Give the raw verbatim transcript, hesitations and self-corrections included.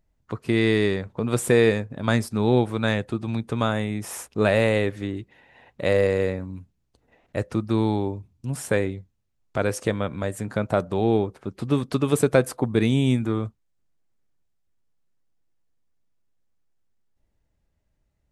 Porque quando você é mais novo, né, é tudo muito mais leve, é, é tudo, não sei, parece que é ma- mais encantador, tipo, tudo, tudo você tá descobrindo.